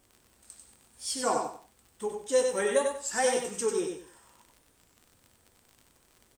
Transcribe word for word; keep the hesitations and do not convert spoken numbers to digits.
실험, 독재 권력 사회 부조리,